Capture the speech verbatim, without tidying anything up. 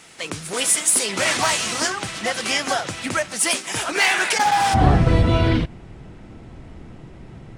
They voices sing red, white, blue, never give up. You represent America!